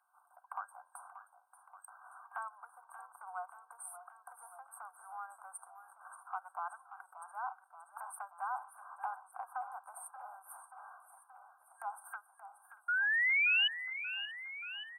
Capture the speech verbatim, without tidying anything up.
Um, we can change the legend position, so if we wanted this to be on the bottom, we can do that, just like that. Um, I find that this is best for